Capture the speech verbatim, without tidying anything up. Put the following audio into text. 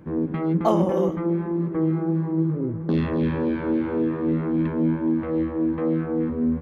เออ